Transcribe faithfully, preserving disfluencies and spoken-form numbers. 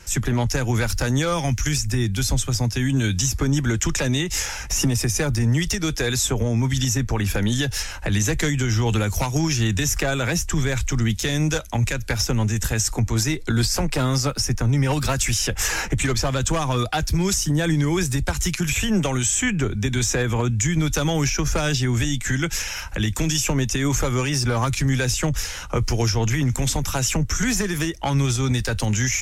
supplémentaires ouvertes à Niort, en plus des deux cent soixante et un disponibles toute l'année. Si nécessaire, des nuitées d'hôtel seront mobilisées pour les familles. Les accueils de jour de la Croix-Rouge et d'Escale restent ouverts tout le week-end. En cas de personnes en détresse, composez le cent quinze. C'est un numéro gratuit. Et puis l'observatoire Atmo signale une hausse des particules fines dans le sud des Deux-Sèvres, due notamment au chauffage et aux véhicules. Les conditions météo favorisent leur accumulation. Pour aujourd'hui, une concentration plus élevée en ozone est attendue.